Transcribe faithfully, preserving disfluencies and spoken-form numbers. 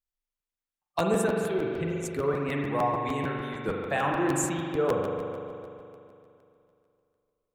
On this episode of Pennies Going In Raw, we interview the founder and C E O of